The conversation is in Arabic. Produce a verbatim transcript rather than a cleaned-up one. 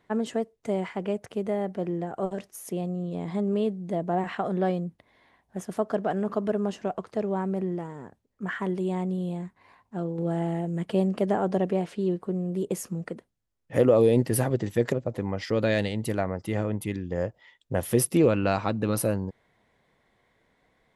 بعمل شوية حاجات كده بالارتس، يعني هاند ميد ببيعها اونلاين. بس بفكر بقى ان أنا اكبر المشروع اكتر واعمل آه، محل يعني، او آه، مكان كده اقدر ابيع فيه ويكون ليه اسمه كده. حلو قوي. انت صاحبة الفكرة بتاعت المشروع ده؟ يعني انت اللي عملتيها وانت اللي نفذتي، ولا حد مثلا